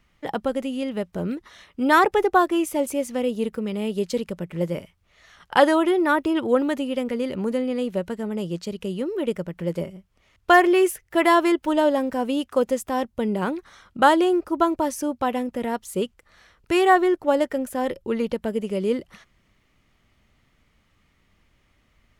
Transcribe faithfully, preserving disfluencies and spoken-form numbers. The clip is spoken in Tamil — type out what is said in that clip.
அப்பகுதியில் வெப்பம் நாற்பது பாகை செல்சியஸ் வரை இருக்கும் என எச்சரிக்கப்பட்டுள்ளது. அதோடு நாட்டில் ஒன்பது இடங்களில் முதல்நிலை வெப்பகவன எச்சரிக்கையும் விடுக்கப்பட்டுள்ளது. பர்லிஸ், கடாவில், புலாவ் லங்காவி, கோத்தஸ்தார், பண்டாங், பாலேங், குபாங் பாசு, படாங் தராப், சிக், பேராவில், குவாலகங்சார் உள்ளிட்ட பகுதிகளில்